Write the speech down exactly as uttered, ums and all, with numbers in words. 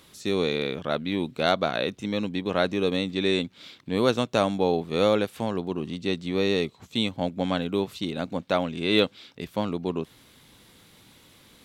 Rabiu Gaba et Timenu Bibu Radio de Mengele nous ouais tambo vers les fonds le bodo D J Jiwe fin Hong Bomane do fi na konta on li e font le bodo